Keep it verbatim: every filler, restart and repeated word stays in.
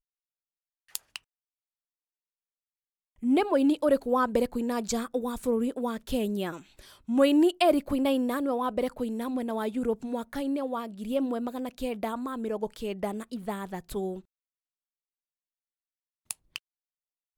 Nĩ mũini ũrĩkũ wa mbere kũina nja wa bũrũri wa Kenya? Mũini Eric Wainaina nĩwe wa mbere kũina mwena wa Europe mwaka-inĩ wa ngiri ĩmwe magana kenda ma mĩrongo kenda na ithathatũ.